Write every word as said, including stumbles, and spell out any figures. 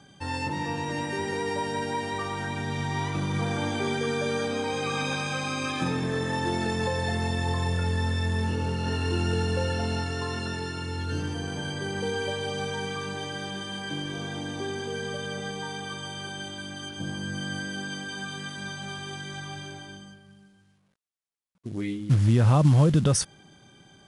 Wir haben heute das